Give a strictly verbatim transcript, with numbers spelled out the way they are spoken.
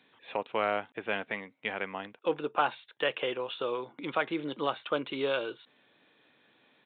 software? Is there anything you had in mind? Over the past decade or so, in fact, even the last twenty years,